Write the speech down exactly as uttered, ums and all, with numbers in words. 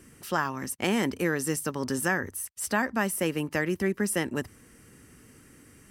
flowers, and irresistible desserts. Start by saving thirty-three percent with